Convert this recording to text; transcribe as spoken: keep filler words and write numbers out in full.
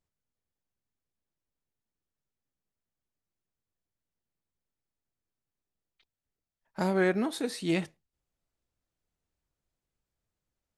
A ver, no sé si es